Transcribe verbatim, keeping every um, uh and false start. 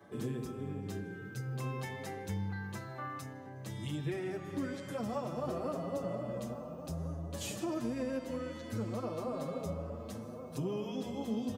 이래 볼까 저래 볼까 두